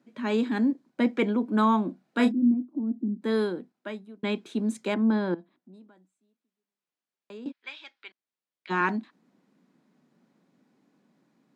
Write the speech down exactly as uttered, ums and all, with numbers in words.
ไทยหั้นไปเป็นลูกน้องไปอยู่ใน call center ไปอยู่ในทีม scammer มีบัญชีและเฮ็ดเป็นการ